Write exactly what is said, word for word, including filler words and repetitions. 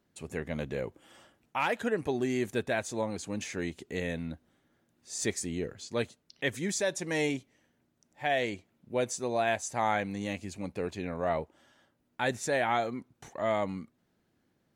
That's what they're going to do. I couldn't believe that that's the longest win streak in sixty years. Like, if you said to me, hey, what's the last time the Yankees won thirteen in a row? I'd say I'm um,